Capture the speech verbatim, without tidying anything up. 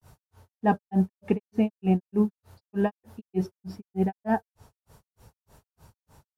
La planta crece en plena luz solar y es considerada